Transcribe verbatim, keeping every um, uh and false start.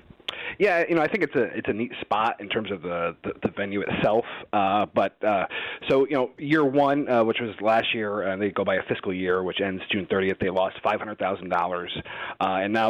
Yeah, you know, I think it's a it's a neat spot in terms of the the, the venue itself. Uh, but uh, so you know, year one, uh, which was last year, uh, they go by a fiscal year, which ends June thirtieth. They lost five hundred thousand dollars, uh, and now